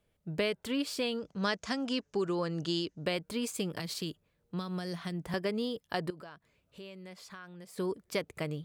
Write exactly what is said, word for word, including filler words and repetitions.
ꯕꯦꯇ꯭ꯔꯤꯁꯤꯡ ꯃꯊꯪꯒꯤ ꯄꯨꯔꯣꯟꯒꯤ ꯕꯦꯇ꯭ꯔꯤꯁꯤꯡ ꯑꯁꯤ ꯃꯃꯜ ꯍꯟꯊꯒꯅꯤ ꯑꯗꯨꯒ ꯍꯦꯟꯅ ꯁꯥꯡꯅꯁꯨ ꯆꯠꯀꯅꯤ꯫